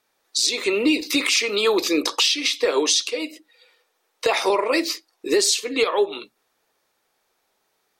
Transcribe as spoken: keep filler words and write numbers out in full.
Zik-nni d tikci n yiwet n teqcict tahuskayt taḥuṛṛit d asfel iɛum.